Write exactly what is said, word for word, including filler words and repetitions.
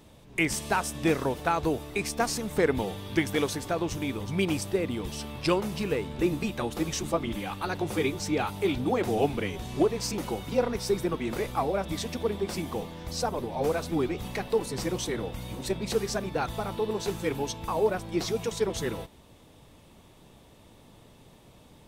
Estás derrotado, estás enfermo. Desde los Estados Unidos, Ministerios John Gilley le invita a usted y su familia a la conferencia El Nuevo Hombre. Jueves cinco, viernes seis de noviembre a horas dieciocho cuarenta y cinco, sábado a horas nueve y catorce cero cero. Y un servicio de sanidad para todos los enfermos a horas dieciocho cero cero.